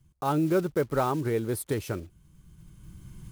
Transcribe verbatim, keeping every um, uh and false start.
Angadippuram railway station